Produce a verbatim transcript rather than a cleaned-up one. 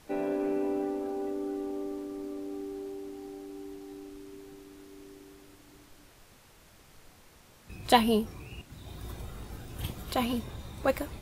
Jaheim. Jaheim, wake up.